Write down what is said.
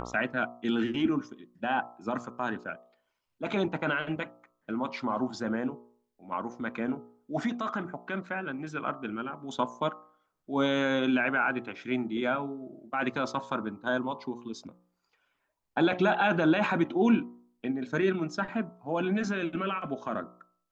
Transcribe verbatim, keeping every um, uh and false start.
ساعتها الغي له الف... ده ظرف قهري فعلا. لكن انت كان عندك الماتش معروف زمانه ومعروف مكانه، وفي طاقم حكام فعلا نزل ارض الملعب وصفر، واللعيبه قعدت عشرين دقيقه وبعد كده صفر بانتهاء الماتش وخلصنا. قال لك لا، ده اللائحه بتقول ان الفريق المنسحب هو اللي نزل الملعب وخرج.